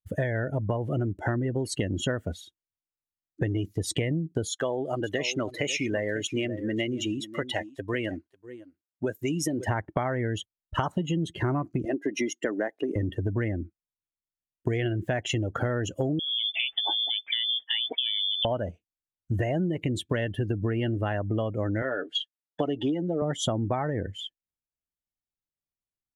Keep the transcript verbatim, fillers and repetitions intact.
of air above an impermeable skin surface. Beneath the skin, the skull and additional tissue layers named meninges protect the brain. With these intact barriers, pathogens cannot be introduced directly into the brain. Brain infection occurs only in the body. Then they can spread to the brain via blood or nerves. But again, there are some barriers.